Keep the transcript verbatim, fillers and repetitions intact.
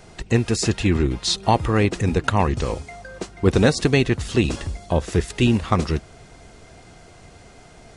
intercity routes operate in the corridor, with an estimated fleet of fifteen hundred